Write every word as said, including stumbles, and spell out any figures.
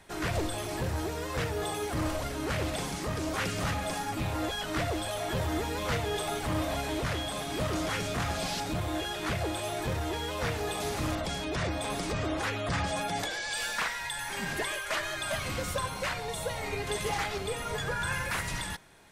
Something to say the day you burst.